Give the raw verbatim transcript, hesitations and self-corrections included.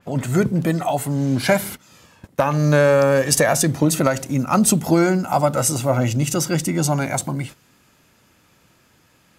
und wütend bin auf den Chef, dann äh, ist der erste Impuls vielleicht, ihn anzubrüllen. Aber das ist wahrscheinlich nicht das Richtige, sondern erstmal mich